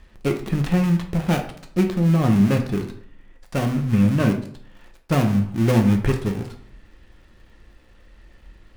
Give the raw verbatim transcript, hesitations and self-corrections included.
It contained perhaps eight or nine letters, some mere notes, some long epistles.